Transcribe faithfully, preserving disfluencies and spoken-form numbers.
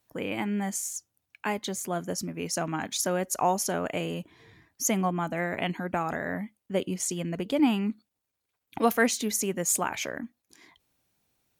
And this, I just love this movie so much. So it's also a single mother and her daughter that you see in the beginning. Well, first you see the slasher.